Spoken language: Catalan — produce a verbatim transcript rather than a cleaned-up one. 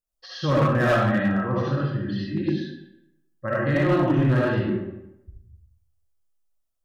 són realment els vostres principis? Per què no us hi llegiu?